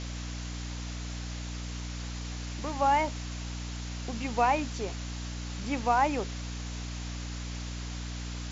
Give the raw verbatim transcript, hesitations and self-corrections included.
Бывает. Убиваете. Девают.